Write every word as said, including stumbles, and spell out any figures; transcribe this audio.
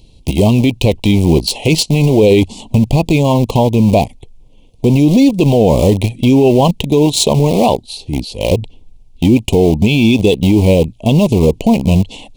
The young detective was hastening away when Papillon called him back. "When you leave the morgue, you will want to go somewhere else," he said. "You told me that you had another appointment,